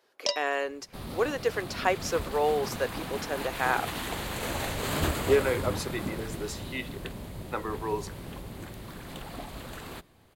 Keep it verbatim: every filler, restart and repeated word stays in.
And what are the different types of roles that people tend to have? Yeah, no, absolutely. There's this huge number of roles.